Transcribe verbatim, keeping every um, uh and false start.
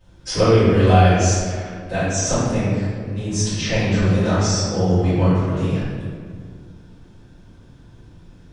slowly realize that something needs to change within us or we won't really